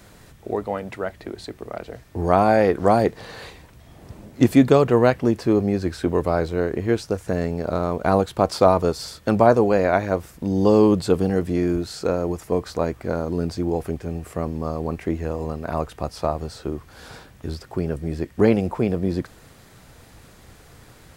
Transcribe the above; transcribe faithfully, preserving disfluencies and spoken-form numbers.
or going direct to a supervisor. Right, right. If you go directly to a music supervisor, here's the thing, uh, Alex Patsavas, and by the way, I have loads of interviews uh, with folks like uh, Lindsay Wolfington from uh, One Tree Hill and Alex Patsavas, who is the queen of music, reigning queen of music